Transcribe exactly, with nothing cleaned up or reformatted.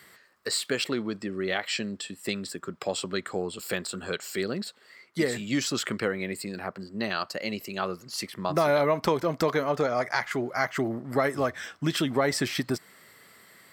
especially with the reaction to things that could possibly cause offence and hurt feelings. Yeah. It's useless comparing anything that happens now to anything other than six months no, ago. No, I'm talking, I'm talking, I'm talking like actual, actual, ra- like literally racist shit that's